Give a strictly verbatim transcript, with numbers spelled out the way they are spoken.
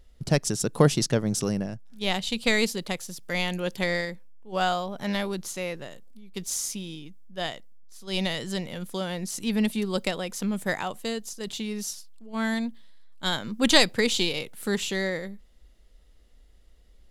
Texas. Of course she's covering Selena. Yeah, she carries the Texas brand with her well, and I would say that you could see that Selena is an influence, even if you look at like some of her outfits that she's worn, um, which I appreciate for sure.